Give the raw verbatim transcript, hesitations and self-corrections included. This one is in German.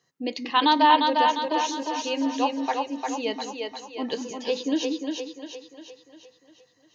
Mit Kanada wird das Push-System doch praktiziert und es ist technisch